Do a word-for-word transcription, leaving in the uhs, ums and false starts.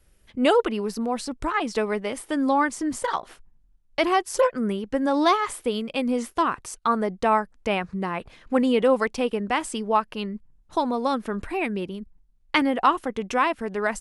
Nobody was more surprised over this than Lawrence himself. It had certainly been the last thing in his thoughts on the dark, damp night when he had overtaken Bessie walking home alone from prayer meeting, and had offered to drive her the rest